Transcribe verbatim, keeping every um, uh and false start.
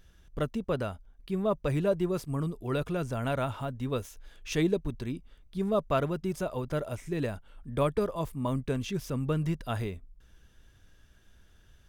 प्रतिपदा किंवा पहिला दिवस म्हणून ओळखला जाणारा हा दिवस शैलपुत्री किंवा पार्वतीचा अवतार असलेल्या डॉटर ऑफ माउंटनशी संबंधित आहे.